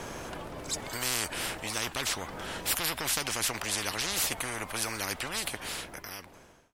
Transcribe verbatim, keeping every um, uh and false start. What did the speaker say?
Mais ils n'avaient pas le choix. Ce que je constate de façon plus élargie, c'est que le président de la République... Euh,